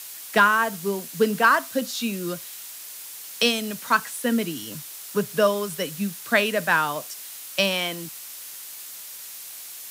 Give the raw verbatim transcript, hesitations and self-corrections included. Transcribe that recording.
God will, when God puts you in proximity with those that you've prayed about and